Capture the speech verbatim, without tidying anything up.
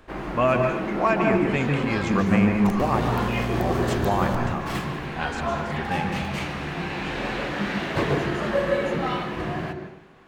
But why do you think he has remained quiet all this while, Tom? Asked Mister Bingley.